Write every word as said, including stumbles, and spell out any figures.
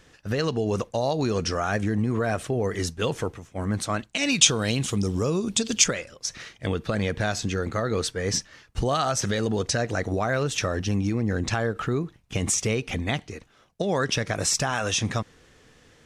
Available with all-wheel drive, your new RAV four is built for performance on any terrain from the road to the trails. And with plenty of passenger and cargo space, plus available with tech like wireless charging, you and your entire crew can stay connected. Or check out a stylish and comfortable